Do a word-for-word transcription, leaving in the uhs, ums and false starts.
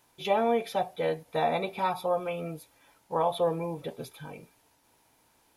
It is generally accepted that any castle remains were also removed at this time.